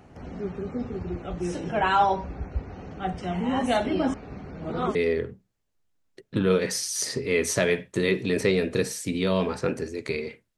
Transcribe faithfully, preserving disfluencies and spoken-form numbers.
Scrao. Eh, lo es, eh, sabe, te- le enseñan tres idiomas antes de que